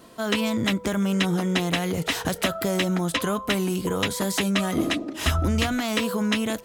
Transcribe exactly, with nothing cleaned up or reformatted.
Bien en términos generales, hasta que demostró peligrosas señales. Un día me dijo, mira